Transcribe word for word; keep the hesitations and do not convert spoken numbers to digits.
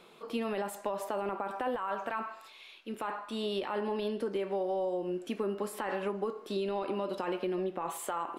me la sposta da una parte all'altra, infatti al momento devo tipo impostare il robottino in modo tale che non mi passa